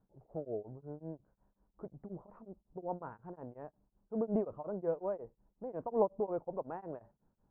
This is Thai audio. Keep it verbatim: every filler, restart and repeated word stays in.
โอ้โหมึงคือดูเขาทำตัวหมาขนาดเนี้ยคือมึงดีกว่าเขาตั้งเยอะเว้ยไม่เห็นต้องลดตัวไปคบกับแม่งเลย